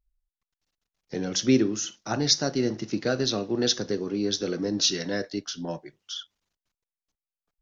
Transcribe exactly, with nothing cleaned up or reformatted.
En els virus han estat identificades algunes categories d'elements genètics mòbils.